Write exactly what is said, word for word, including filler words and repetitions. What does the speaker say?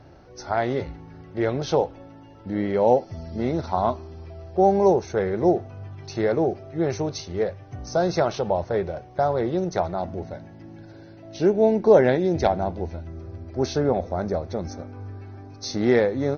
餐饮、零售、旅游、民航、公路、水路、铁路运输企业三项社保费的单位应缴纳部分，职工个人应缴纳部分不适用缓缴政策，企业应